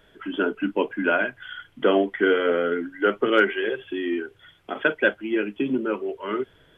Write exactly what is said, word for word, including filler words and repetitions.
plus en plus populaire. Donc, euh, le projet, c'est... En fait, la priorité numéro un,